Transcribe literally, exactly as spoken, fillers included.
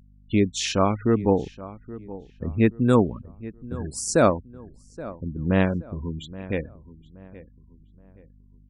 He had shot her a bolt, and hit no one but herself and the man for whom she cared.